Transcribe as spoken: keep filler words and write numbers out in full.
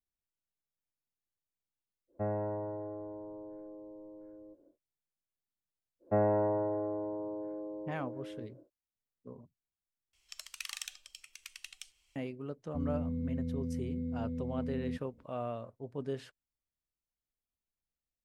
হ্যাঁ, অবশ্যই। তো হ্যাঁ, এগুলো তো আমরা মেনে চলছি। আর তোমাদের এসব আহ উপদেশ